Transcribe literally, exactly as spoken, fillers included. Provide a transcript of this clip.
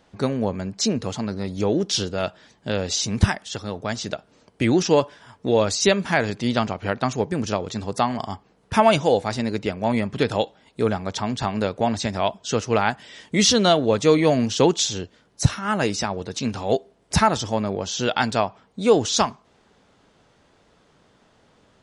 跟我们镜头上的个油脂的呃形态是很有关系的。比如说我先拍的是第一张照片，当时我并不知道我镜头脏了啊，拍完以后我发现那个点光源不对头，有两个长长的光的线条射出来，于是呢我就用手指擦了一下我的镜头，擦的时候呢我是按照右上